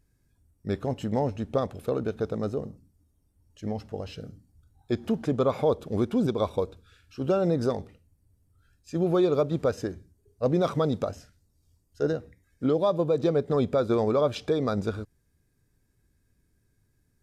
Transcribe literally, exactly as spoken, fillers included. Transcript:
Mais quand tu manges du pain pour faire le Birkat Hamazon, tu manges pour Hachem. Et toutes les brachot, on veut tous des brachot. Je vous donne un exemple. Si vous voyez le Rabbi passer, Rabbi Nachman il passe. C'est-à-dire, le Rav Ovadia maintenant il passe devant vous, le Rav Steinman,